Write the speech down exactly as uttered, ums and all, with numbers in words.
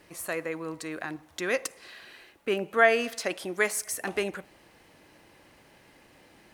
They say they will do and do it. Being brave, taking risks, and being prepared